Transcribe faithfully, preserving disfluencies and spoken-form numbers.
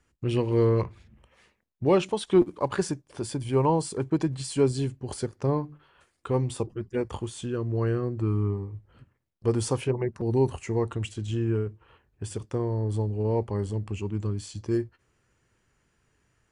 Mais genre, euh, ouais, je pense que après cette, cette violence, elle peut être dissuasive pour certains, comme ça peut être aussi un moyen de, bah, de s'affirmer pour d'autres, tu vois, comme je t'ai dit, euh, il y a certains endroits, par exemple aujourd'hui dans les cités,